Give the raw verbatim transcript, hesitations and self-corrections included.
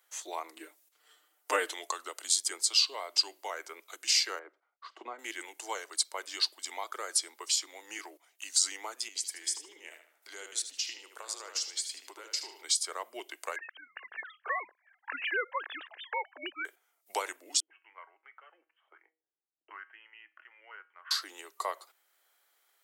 фланге. Поэтому, когда президент США Джо Байден обещает, что намерен удваивать поддержку демократиям по всему миру и взаимодействие с ними для обеспечения прозрачности и подотчетности работы правительства, борьбу с международной коррупцией, то это имеет прямое отношение как